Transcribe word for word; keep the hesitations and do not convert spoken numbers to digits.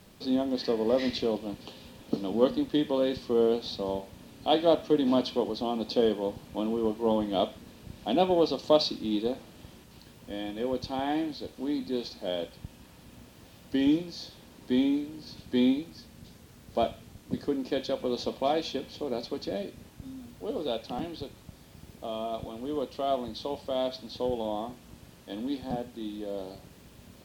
the youngest of eleven children. And the working people ate first, so I got pretty much what was on the table when we were growing up. I never was a fussy eater, and there were times that we just had beans, beans, beans, but we couldn't catch up with the supply ship, so that's what you ate. Well, there was at times that uh, when we were traveling so fast and so long, and we had the uh,